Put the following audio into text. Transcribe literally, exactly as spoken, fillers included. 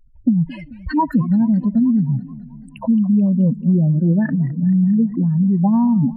ถ้าเกิดว่าเราจะต้องอยู่คนเดียวโดดเดี่ยวหรือว่าอาจมีลูกหลานอยู่บ้าง